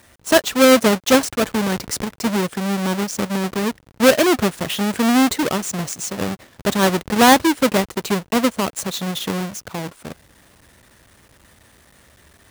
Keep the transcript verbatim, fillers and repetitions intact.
Such words are just what we might expect to hear from you, mother, said Mowbray. Were any profession from you to us necessary, but I would gladly forget that you have ever thought such an assurance called for.